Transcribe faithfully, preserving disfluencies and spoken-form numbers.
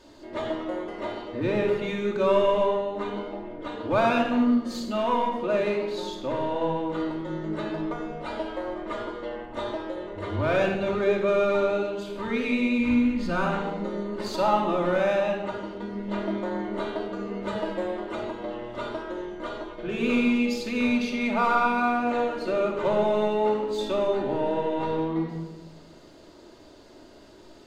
If you go when snowflakes storm, when the rivers freeze and summer ends, please see she has a coat so warm.